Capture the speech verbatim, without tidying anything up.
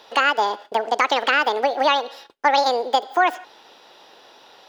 God, the, the, the doctrine of God, and we, we are already in the fourth